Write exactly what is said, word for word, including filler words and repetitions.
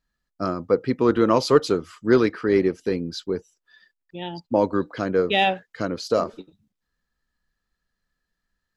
Uh, but people are doing all sorts of really creative things with yeah. small group kind of yeah. kind of stuff.